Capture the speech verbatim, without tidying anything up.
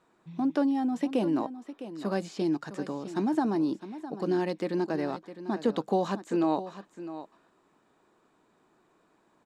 本当にあの世間の障害児支援の活動さまざまに行われている中では、まあ、ちょっと後発の